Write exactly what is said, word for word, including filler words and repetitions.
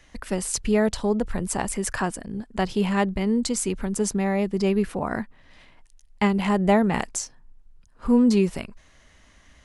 breakfast, Pierre told the princess, his cousin, that he had been to see Princess Mary the day before and had there met. Whom do you think?